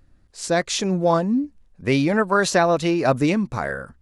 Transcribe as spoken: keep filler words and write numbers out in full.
Section one. The Universality of the Empire.